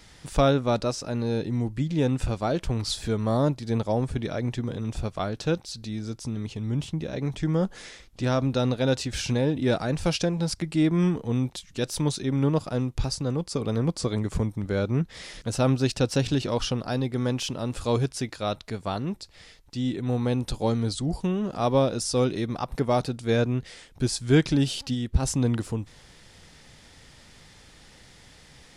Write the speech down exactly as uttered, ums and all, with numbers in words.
Fall war das eine Immobilienverwaltungsfirma, die den Raum für die EigentümerInnen verwaltet. Die sitzen nämlich in München, die Eigentümer. Die haben dann relativ schnell ihr Einverständnis gegeben und jetzt muss eben nur noch ein passender Nutzer oder eine Nutzerin gefunden werden. Es haben sich tatsächlich auch schon einige Menschen an Frau Hitzigrad gewandt, die im Moment Räume suchen, aber es soll eben abgewartet werden, bis wirklich die passenden gefunden werden.